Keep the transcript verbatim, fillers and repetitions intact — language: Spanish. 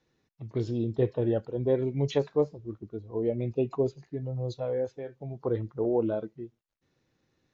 Pues sí, intentaría aprender muchas cosas, porque pues obviamente hay cosas que uno no sabe hacer, como por ejemplo volar, que